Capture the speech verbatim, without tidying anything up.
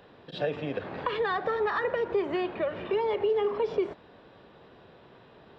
مش هيفيدك. احنا قطعنا اربع تذاكر، يلا بينا نخش.